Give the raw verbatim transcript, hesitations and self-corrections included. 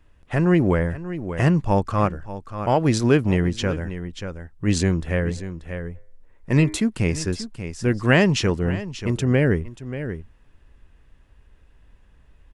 Henry Ware and Paul Cotter always lived near each other, resumed Harry. And in two cases, their grandchildren intermarried.